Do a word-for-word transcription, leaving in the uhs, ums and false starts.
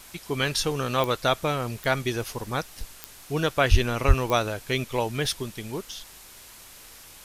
I comença una nova etapa amb canvi de format, una pàgina renovada que inclou més continguts.